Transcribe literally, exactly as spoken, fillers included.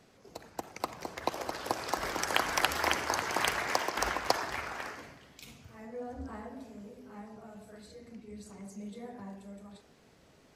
Hi everyone, I'm Kaylee. I'm a first year computer science major at George Washington.